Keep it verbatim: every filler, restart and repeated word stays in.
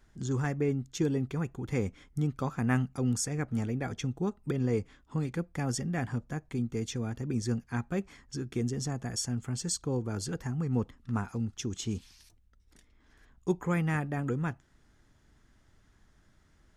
Dù hai bên chưa lên kế hoạch cụ thể, nhưng có khả năng ông sẽ gặp nhà lãnh đạo Trung Quốc bên lề hội nghị cấp cao Diễn đàn Hợp tác Kinh tế Châu Á-Thái Bình Dương a pếch dự kiến diễn ra tại San Francisco vào giữa tháng mười một mà ông chủ trì. Ukraine đang đối mặt